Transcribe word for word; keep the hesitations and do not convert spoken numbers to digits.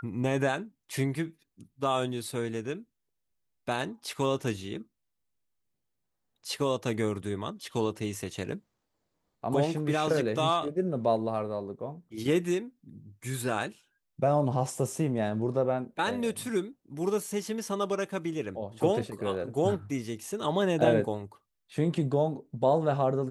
Neden? Çünkü daha önce söyledim. Ben çikolatacıyım. Çikolata gördüğüm an çikolatayı seçerim. Ama Gong şimdi birazcık şöyle, hiç daha yedin mi ballı hardallı gong? yedim. Güzel. Ben onun hastasıyım yani. Burada ben Ben e, nötrüm. Burada seçimi sana bırakabilirim. oh, çok Gong, teşekkür ederim. gong diyeceksin ama neden Evet. gong? Çünkü gong bal ve hardal